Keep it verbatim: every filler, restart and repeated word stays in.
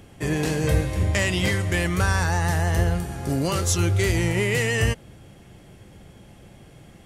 And you be mine once again.